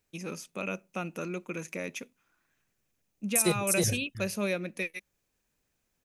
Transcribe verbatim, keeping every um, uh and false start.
permisos para tantas locuras que ha hecho. Ya Sí, ahora sí, sí, pues obviamente